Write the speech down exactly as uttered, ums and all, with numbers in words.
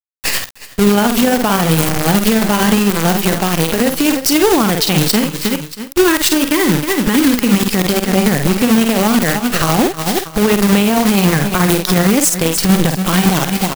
Love your body, love your body, love your body. But if you do want to change it, you actually can. Then you can make your dick bigger. You can make it longer. How? With male hanger. Are you curious? Stay tuned to find out.